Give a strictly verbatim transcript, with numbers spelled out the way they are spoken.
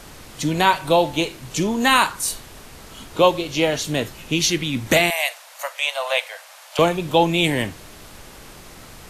Do not go get, do not go get J R. Smith. He should be banned from being a Laker. Don't even go near him.